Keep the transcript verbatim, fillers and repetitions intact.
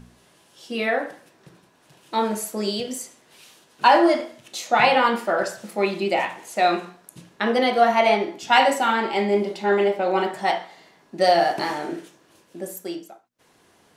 here on the sleeves, I would try it on first before you do that. So I'm gonna go ahead and try this on and then determine if I wanna cut the, um, the sleeves off.